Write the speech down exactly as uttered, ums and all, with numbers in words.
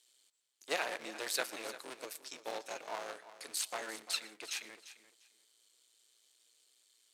Yeah, I mean, there's definitely a group of people that are conspiring to get you